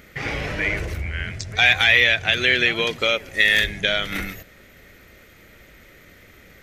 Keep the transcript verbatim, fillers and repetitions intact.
I I, uh, I literally woke up and um.